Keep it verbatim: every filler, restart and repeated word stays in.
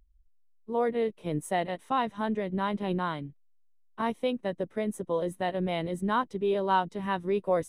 Lord Itkin said at five hundred ninety-nine. I think that the principle is that a man is not to be allowed to have recourse